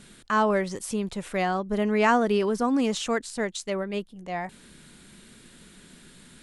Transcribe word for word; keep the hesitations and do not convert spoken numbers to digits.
Hours it seemed to Frale, but in reality it was only a short search they were making there.